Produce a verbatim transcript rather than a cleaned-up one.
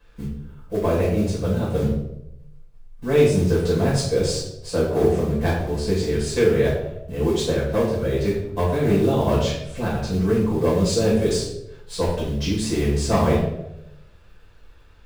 or by the heat of an oven. Raisins of Damascus, so called from the capital city of Syria, near which they are cultivated, are very large, flat and wrinkled on the surface, soft and juicy inside.